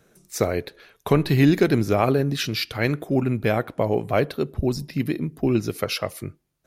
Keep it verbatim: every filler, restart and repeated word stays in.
Zeit konnte Hilger dem saarländischen Steinkohlenbergbau weitere positive Impulse verschaffen.